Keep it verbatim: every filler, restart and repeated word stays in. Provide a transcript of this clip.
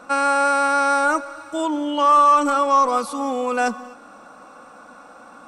الله ورسوله